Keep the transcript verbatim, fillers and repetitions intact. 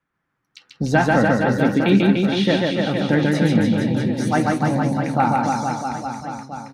Zephyr is the eighth ship of thirteen, Flight Class.